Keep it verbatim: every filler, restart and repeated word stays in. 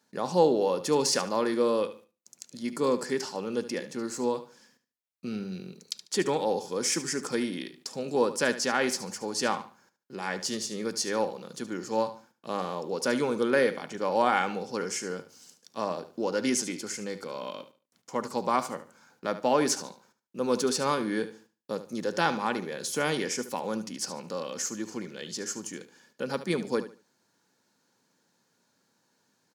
然后我就想到了一个一个可以讨论的点，就是说，嗯，这种耦合是不是可以通过再加一层抽象来进行一个解耦呢？就比如说，呃，我再用一个类把这个 O I M 或者是呃我的例子里就是那个 protocol buffer 来包一层，那么就相当于呃你的代码里面虽然也是访问底层的数据库里面的一些数据，但它并不会